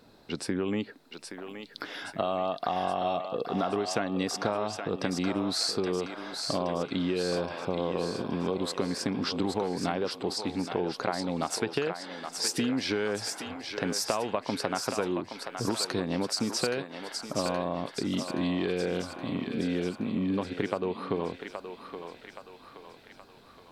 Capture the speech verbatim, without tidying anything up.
že civilných. Že civilných. A, a na druhej strane dneska ten vírus je Rusko, myslím, už druhou najviac postihnutou krajinou na svete. S tým, že ten stav, v akom sa nachádzajú ruské nemocnice, je, je v mnohých prípadoch